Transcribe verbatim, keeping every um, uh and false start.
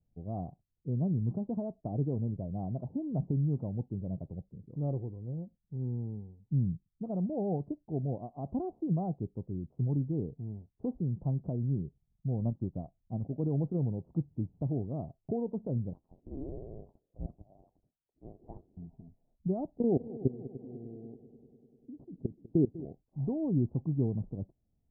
子が、え、何昔流行ったあれだよねみたいな、なんか変な先入観を持ってるんじゃないかと思ってるんですよ。なるほどね。うん。うん。だからもう結構もうあ新しいマーケットというつもりで、うん、初心短快に、もうなんていうか、あの、ここで面白いものを作っていった方が、行動としてはいいんじゃないですか。で、あと、どういう職業の人が